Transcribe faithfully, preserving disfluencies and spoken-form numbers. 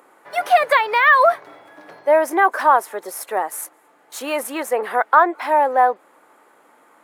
You can't die now! There is no cause for distress. She is using her unparalleled